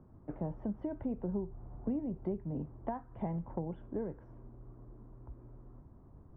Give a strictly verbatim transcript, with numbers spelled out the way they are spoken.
Because sincere people who really dig me, that can quote lyrics.